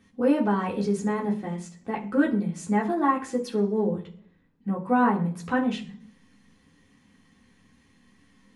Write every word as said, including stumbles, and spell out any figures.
whereby it is manifest that goodness never lacks its reward, nor crime its punishment.